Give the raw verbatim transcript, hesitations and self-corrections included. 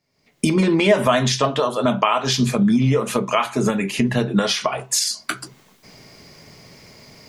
Emil Meerwein stammte aus einer badischen Familie und verbrachte seine Kindheit in der Schweiz.